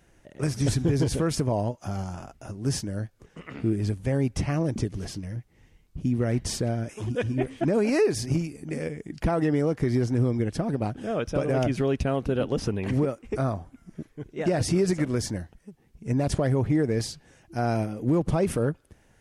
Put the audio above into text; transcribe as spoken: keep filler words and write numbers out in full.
Let's do some business. First of all, uh, a listener who is a very talented listener. He writes. Uh, he, he, no, he is. He uh, Kyle gave me a look because he doesn't know who I'm going to talk about. No, it sounds but, like uh, he's really talented at listening. Will, oh, yeah, yes, he is a good listener, and that's why he'll hear this. Uh, Will Pfeiffer